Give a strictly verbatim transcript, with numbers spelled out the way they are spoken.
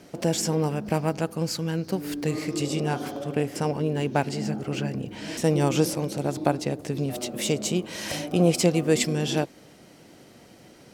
Też są nowe prawa dla konsumentów w tych dziedzinach, w których są oni najbardziej zagrożeni. Seniorzy są coraz bardziej aktywni w, w sieci i nie chcielibyśmy, że